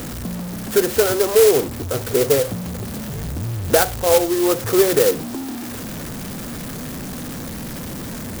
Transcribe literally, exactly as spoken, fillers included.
to the sun and the moon. Okay? That's how we was created.